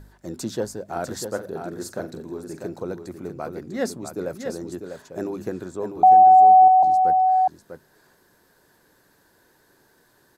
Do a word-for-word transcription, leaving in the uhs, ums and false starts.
And teachers are respected in this country because they can collectively bargain. Yes, we still have challenges, and we can resolve. We can resolve those. But